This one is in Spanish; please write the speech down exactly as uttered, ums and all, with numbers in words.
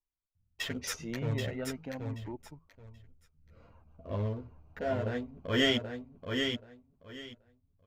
Sí, ya, ya le queda muy poco. Oh, caray. Oye, y- oye, y- oye.